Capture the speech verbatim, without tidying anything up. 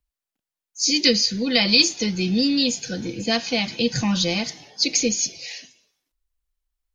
Ci-dessous la liste des ministres des Affaires étrangères successifs.